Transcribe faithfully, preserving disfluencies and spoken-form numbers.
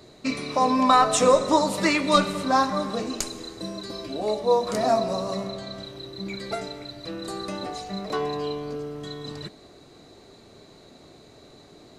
All my troubles, they would fly away. Oh, Grandma.